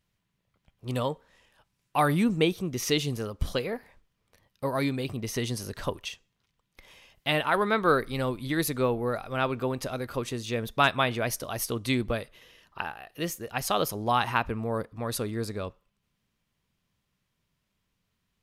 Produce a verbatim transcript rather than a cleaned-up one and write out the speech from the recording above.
You know, are you making decisions as a player or are you making decisions as a coach? And I remember, you know, years ago where when I would go into other coaches' gyms, mind you, I still I still do, but I, this I saw this a lot happen more more so years ago.